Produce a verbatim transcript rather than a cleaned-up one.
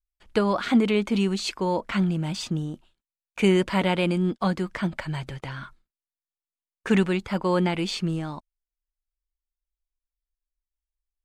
또 하늘을 들이우시고 강림하시니 그 발 아래는 어두캄캄하도다. 그룹을 타고 나르시며